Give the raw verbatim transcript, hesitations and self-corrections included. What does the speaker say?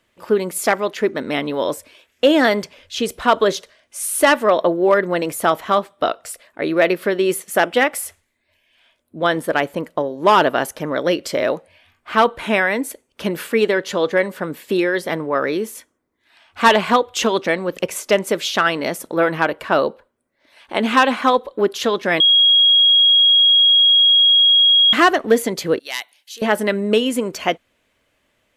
including several treatment manuals, and she's published several award-winning self-help books. Are you ready for these subjects? Ones that I think a lot of us can relate to. How parents can free their children from fears and worries. How to help children with extensive shyness learn how to cope. And how to help with children. If you haven't listened to it yet, she has an amazing TED